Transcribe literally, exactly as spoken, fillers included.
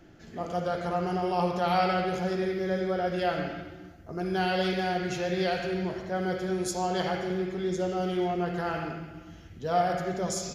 لقد أكرمنا الله تعالى بخير الملل والأديان، ومن علينا بشريعة محكمة صالحة لكل زمان ومكان، جاءت